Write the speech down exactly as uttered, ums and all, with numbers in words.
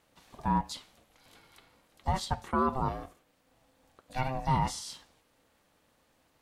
but there's a problem getting this